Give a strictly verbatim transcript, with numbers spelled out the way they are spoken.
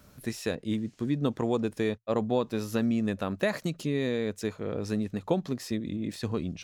і, відповідно, проводити роботи з заміни там техніки, цих зенітних комплексів і всього іншого.